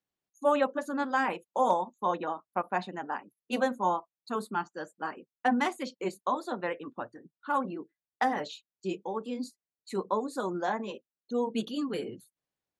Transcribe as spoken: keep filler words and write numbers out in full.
for your personal life or for your professional life, even for Toastmasters life. A message is also very important. How you urge the audience to also learn it to begin with.